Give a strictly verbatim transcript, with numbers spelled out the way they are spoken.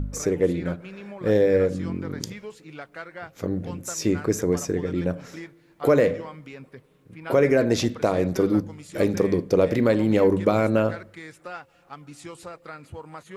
essere carina. Ehm, fammi- sì, questa può essere carina. Qual è, quale grande città ha introdu- ha introdotto la prima linea urbana